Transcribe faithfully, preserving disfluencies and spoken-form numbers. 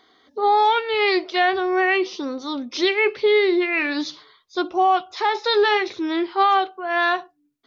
Four new generations of G P Us support tessellation in hardware.